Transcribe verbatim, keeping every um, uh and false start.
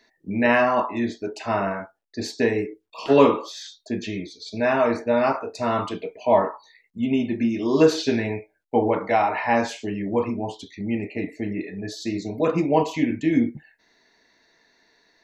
Now is the time to stay close to Jesus. Now is not the time to depart. You need to be listening for what God has for you, what he wants to communicate for you in this season, what he wants you to do